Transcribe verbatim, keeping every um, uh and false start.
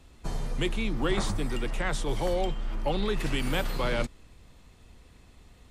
Mickey raced into the castle hall, only to be met by a